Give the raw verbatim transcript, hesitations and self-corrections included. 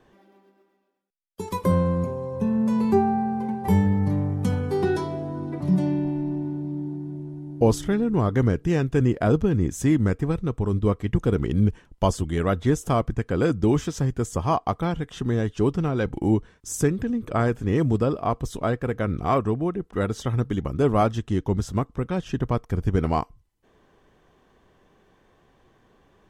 ඔස්ට්‍රේලියානු අගමැති Anthony Albanese මැතිවරණ පොරොන්දුවක් ඉටු කරමින් පසුගේ රජ්‍ය ස්ථාපිත කළ දෝෂ සහිත සහ අකාර්යක්ෂමය චෝදනා ලැබූ සෙන්ටලින්ක් ආයතනයේ මුදල් ආපසු අය කරගන්නා රොබෝඩිප් වැඩසටහන පිළිබඳ රාජකීය කොමිසමක් ප්‍රකාශයට පත් කර තිබෙනවා.